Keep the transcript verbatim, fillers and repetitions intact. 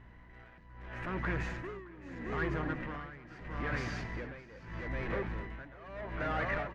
Focus. Eyes on the prize. Yes, you made it. You made it. And oh, no, I can't.